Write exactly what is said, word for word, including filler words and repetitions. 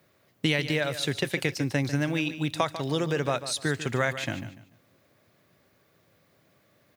the idea of certificates and things, and then we, we talked a little bit about spiritual direction.